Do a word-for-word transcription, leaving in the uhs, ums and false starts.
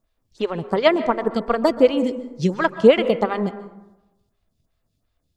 இவனை கல்யாணம் பண்ணதுக்கு அப்புறம் தான் தெரியுது எவ்வளவு கேடு கெட்டவன்னு.